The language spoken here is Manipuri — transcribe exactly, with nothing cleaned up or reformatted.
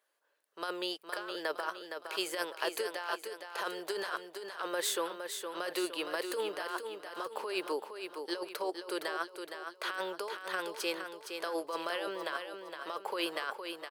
ꯃꯃꯤ ꯀꯛꯅꯕ ꯐꯤꯖꯪ ꯑꯗꯨꯗ ꯊꯝꯗꯨꯅ ꯑꯃꯁꯨꯡ ꯃꯗꯨꯒꯤ ꯃꯇꯨꯡꯗ ꯃꯈꯣꯏꯕꯨ ꯂꯧꯊꯣꯛꯇꯨꯅ ꯊꯥꯡꯗꯣꯛ ꯊꯥꯡꯖꯤꯟ ꯇꯧꯕ ꯃꯔꯝꯅ ꯃꯈꯣꯏꯅ